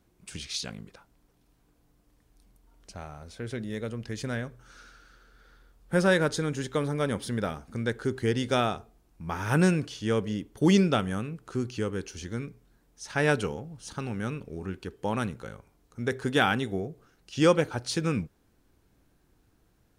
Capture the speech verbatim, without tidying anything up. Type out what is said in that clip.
주식시장입니다. 자, 슬슬 이해가 좀 되시나요? 회사의 가치는 주식과는 상관이 없습니다. 근데 그 괴리가 많은 기업이 보인다면 그 기업의 주식은 사야죠. 사놓으면 오를 게 뻔하니까요. 근데 그게 아니고 기업의 가치는